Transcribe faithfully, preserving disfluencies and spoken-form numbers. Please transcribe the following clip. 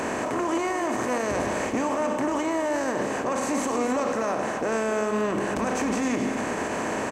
Plus rien, frère. Il n'y aura plus rien. Oh, si sur l'autre là, euh, Mathieu dit,